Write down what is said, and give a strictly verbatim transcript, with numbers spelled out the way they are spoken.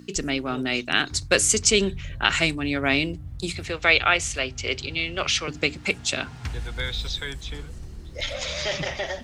reader may well know that, but sitting at home on your own, you can feel very isolated. You know, you're not sure of the bigger picture.